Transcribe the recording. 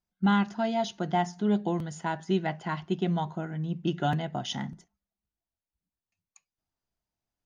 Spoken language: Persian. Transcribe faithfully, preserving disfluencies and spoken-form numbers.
مردهایش با دستور قرمه سبزی و تهدیگ ماکارونی بیگانه باشند.